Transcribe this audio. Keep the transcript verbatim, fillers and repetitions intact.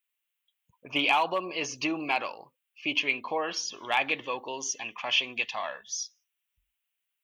The album is doom metal, featuring coarse, ragged vocals and crushing guitars.